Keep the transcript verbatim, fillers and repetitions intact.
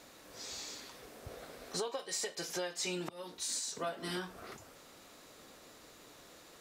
Because I've got this set to thirteen volts right now.